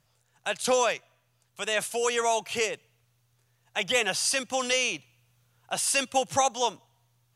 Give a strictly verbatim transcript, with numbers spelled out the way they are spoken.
a toy for their four-year-old kid. Again, a simple need, a simple problem.